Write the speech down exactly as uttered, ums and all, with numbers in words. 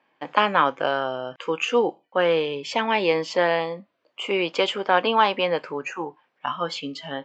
大脑的突触会向外延伸，去接触到另外一边的突触，然后形成